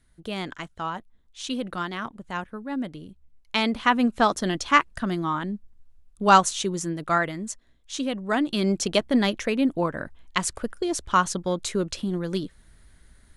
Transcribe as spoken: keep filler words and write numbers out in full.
Again, I thought she had gone out without her remedy, and having felt an attack coming on whilst she was in the gardens, she had run in to get the nitrate in order as quickly as possible to obtain relief.